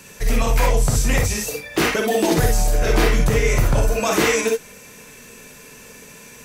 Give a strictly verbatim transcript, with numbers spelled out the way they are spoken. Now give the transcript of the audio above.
Killer foes for snitches. They want my riches, they want me dead. Over my head.